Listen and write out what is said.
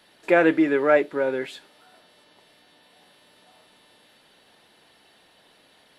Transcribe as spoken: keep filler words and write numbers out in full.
It's got to be the Wright brothers.